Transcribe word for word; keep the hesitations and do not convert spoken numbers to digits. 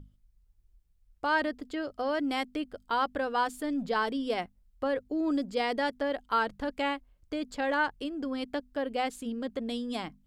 भारत च अनैतिक आप्रवासन जारी ऐ पर हून जैदातर आर्थक ऐ ते छड़ा हिंदुएं तक्कर गै सीमत नेईं ऐ।